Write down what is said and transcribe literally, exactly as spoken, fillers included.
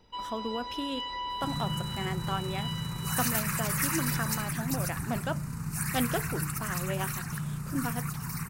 เขารู้ว่าพี่ต้องออกจากงานตอนเนี้ยกำลังใจที่มันทำมาทั้งหมดอะมันก็มันก็สูญเปล่าเลยอะค่ะคุณบาส